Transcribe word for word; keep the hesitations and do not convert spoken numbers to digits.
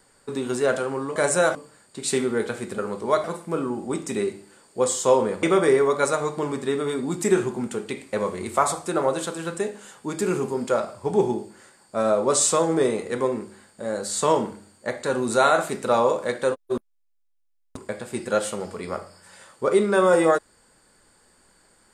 দুই কেজি আটার মূল্য কাজা ঠিক সেইভাবে একটা ফিতরার মতো ওয়া হুকমুল উইতরে ওয়া সাওমে এইভাবে ওয়া কাজা হুকমুল উইতরে এইভাবে উইতরের হুকুমটা ঠিক এভাবে এই পাঁচ ওয়াক্ত নামাজের সাথে সাথে উইতরের হুকুমটা হুবহু ওয়া সাওমে এবং সাওম একটা রোজার ফিতরাও একটা একটা ফিতরার সমপরিমাণ ওয়া ইন্নামা